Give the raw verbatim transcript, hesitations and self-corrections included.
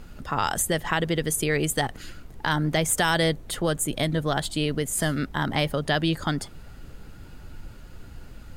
past. They've had a bit of a series that um, they started towards the end of last year with some um, A F L W content.